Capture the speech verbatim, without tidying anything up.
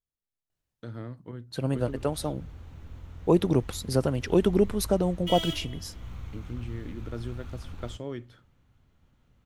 Aham, oito, Se eu não me oito engano. Então grupos. são oito grupos, exatamente. Oito grupos, cada um com quatro times. Entendi. E o Brasil vai classificar só oito.